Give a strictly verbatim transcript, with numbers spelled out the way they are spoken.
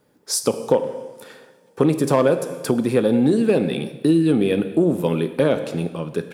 Stockholm. På nittiotalet tog det hela en ny vändning i och med en ovanlig ökning av depression.